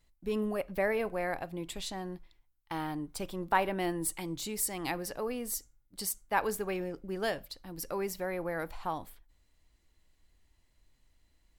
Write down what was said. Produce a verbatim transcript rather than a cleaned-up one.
being w- very aware of nutrition and taking vitamins and juicing. I was always just, that was the way we, we lived. I was always very aware of health.